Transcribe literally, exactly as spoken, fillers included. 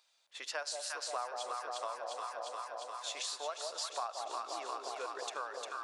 She tests the flowers with her tongue. She selects the spots that will yield a good return.